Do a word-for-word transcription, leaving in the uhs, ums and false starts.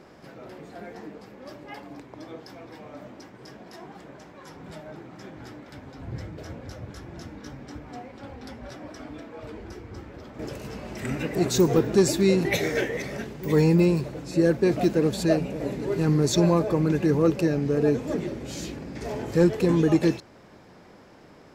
एक सौ बत्तीसवीं वहीनी C R P F की तरफ से यहाँ मसूमा कम्युनिटी हॉल के अंदर एक हेल्थ कैम्प मेडिकल